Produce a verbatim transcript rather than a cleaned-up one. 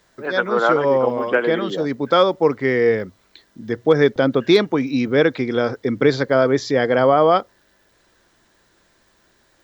¿Qué anuncio, ¿Qué anuncio, diputado? Porque después de tanto tiempo y, y ver que la empresa cada vez se agravaba,